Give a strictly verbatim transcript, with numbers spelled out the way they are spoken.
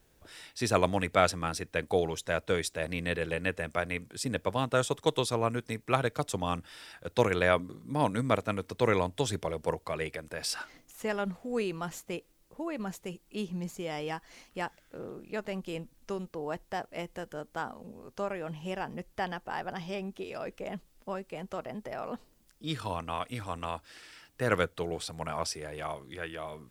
sisällä moni pääsemään sitten kouluista ja töistä ja niin edelleen eteenpäin, niin sinnepä vaan, tai jos olet kotosalla nyt, niin lähde katsomaan torille, ja mä oon ymmärtänyt, että torilla on tosi paljon porukkaa liikenteessä. Siellä on huimasti, huimasti ihmisiä, ja, ja jotenkin tuntuu, että, että tota, tori on herännyt tänä päivänä henkiin oikein, oikein todenteolla. Ihanaa, ihanaa. Tervetuloa semmoinen asia, ja, ja, ja